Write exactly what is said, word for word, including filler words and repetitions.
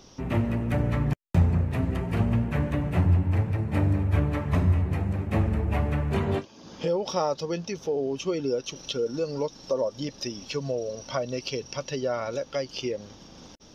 เฮลคาร์ ยี่สิบสี่ ช่วยเหลือฉุกเฉินเรื่องรถตลอดยี่สิบสี่ชั่วโมงภายในเขตพัทยาและใกล้เคียง